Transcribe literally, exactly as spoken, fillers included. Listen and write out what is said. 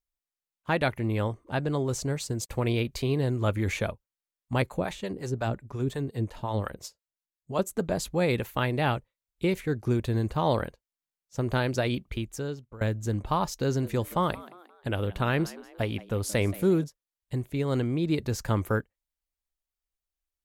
Hi, Doctor Neal. I've been a listener since twenty eighteen and love your show. My question is about gluten intolerance. What's the best way to find out if you're gluten intolerant? Sometimes I eat pizzas, breads, and pastas and feel fine. And other times I eat those same foods and feel an immediate discomfort.